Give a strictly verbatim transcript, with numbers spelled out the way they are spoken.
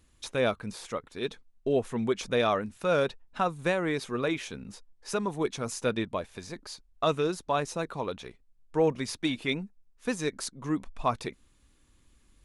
they are constructed, or from which they are inferred, have various relations, some of which are studied by physics, others by psychology. Broadly speaking, physics group particles